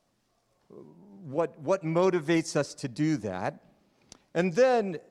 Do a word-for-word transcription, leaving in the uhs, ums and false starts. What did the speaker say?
what, what motivates us to do that. And then